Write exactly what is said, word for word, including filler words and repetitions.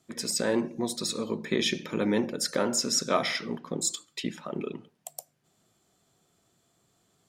zu sein, muss das Europäische Parlament als Ganzes rasch und konstruktiv handeln.